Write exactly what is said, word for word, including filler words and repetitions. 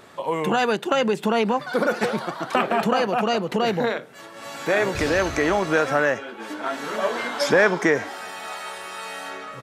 드라이버 드라이버에서 드라이버? 드라이버 드라이버 드라이버. 내가 해볼게 내가 해볼게 이런 것도 내가 잘해. 내가 해볼게.